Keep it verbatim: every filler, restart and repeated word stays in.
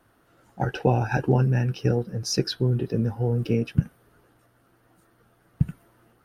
Artois had one man killed and six wounded in the whole engagement.